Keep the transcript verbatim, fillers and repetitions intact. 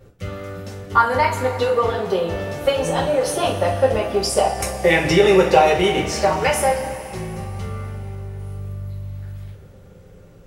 On the next McDougall M D, things under your sink that could make you sick. And dealing with diabetes. Don't miss it.